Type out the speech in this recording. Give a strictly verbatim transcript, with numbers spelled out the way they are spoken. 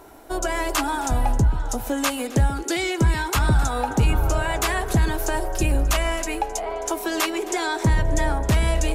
Back home. Hopefully you don't leave my home. Before I die, I'm tryna fuck you, baby. Hopefully we don't have no